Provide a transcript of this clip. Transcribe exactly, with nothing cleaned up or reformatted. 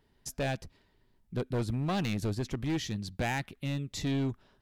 that th- those monies, those distributions back into